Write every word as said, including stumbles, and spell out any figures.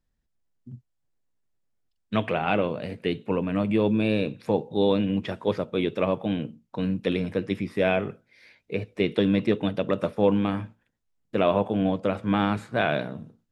No, claro, este, por lo menos yo me enfoco en muchas cosas, pues yo trabajo con, con inteligencia artificial, este, estoy metido con esta plataforma, trabajo con otras más,